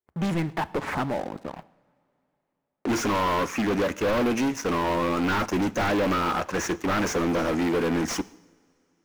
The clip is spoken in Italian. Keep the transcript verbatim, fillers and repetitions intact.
diventato famoso? Io sono figlio di archeologi, sono nato in Italia ma a tre settimane sono andato a vivere nel sud